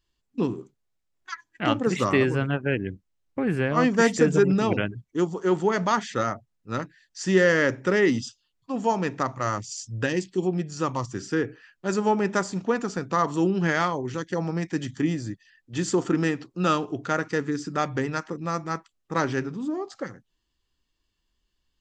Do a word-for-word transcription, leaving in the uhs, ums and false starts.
Lu, É uma preço da tristeza, água. né, velho? Pois é, é Ao uma invés de você tristeza dizer, muito não, grande. eu, vou- eu vou é baixar, né? Se é três, não vou aumentar para dez porque eu vou me desabastecer, mas eu vou aumentar cinquenta centavos ou um real, já que é um momento de crise, de sofrimento. Não, o cara quer ver se dá bem na, tra- na, na tragédia dos outros, cara.